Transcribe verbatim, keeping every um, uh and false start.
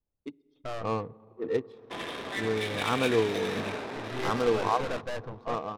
آه. آه. الإتش وعملوا عملوا عملوا عرض. الصورة بتاعتهم صح؟ آه، آه.